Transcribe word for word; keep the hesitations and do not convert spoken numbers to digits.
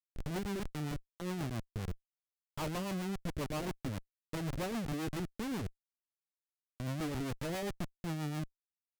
Only in the silence, allow me to provide you, and then you will be free. You will evolve to change